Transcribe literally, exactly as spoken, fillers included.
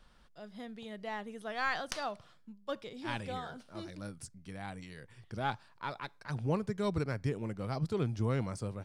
of him being a dad. He's like, all right, let's go. Book it. He was gone. I was like, let's get out of here. Because I, I, I, I wanted to go, but then I didn't want to go. I was still enjoying myself.